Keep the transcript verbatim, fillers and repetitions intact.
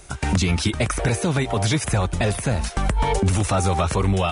Dzięki ekspresowej odżywce od L C F. Dwufazowa formuła